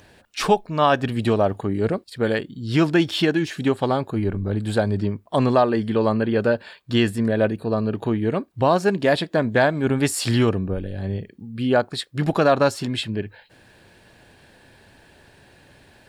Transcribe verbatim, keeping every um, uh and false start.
Çok nadir videolar koyuyorum. İşte böyle yılda iki ya da üç video falan koyuyorum. Böyle düzenlediğim anılarla ilgili olanları ya da gezdiğim yerlerdeki olanları koyuyorum. Bazılarını gerçekten beğenmiyorum ve siliyorum böyle. Yani bir yaklaşık bir bu kadar daha silmişimdir.